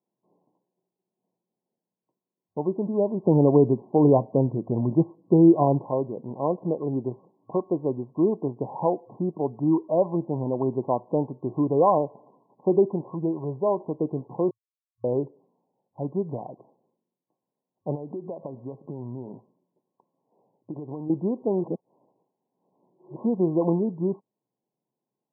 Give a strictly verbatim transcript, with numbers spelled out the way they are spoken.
But we can do everything in a way that's fully authentic, and we just stay on target. And ultimately, this purpose of this group is to help people do everything in a way that's authentic to who they are, so they can create results that they can personally say, I did that. And I did that by just being me. Because when you do things, the truth is that when you do